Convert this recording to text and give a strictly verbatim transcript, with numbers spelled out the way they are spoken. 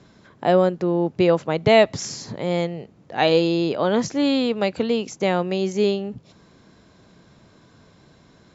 I want to pay off my debts. And I honestly, my colleagues, they're amazing.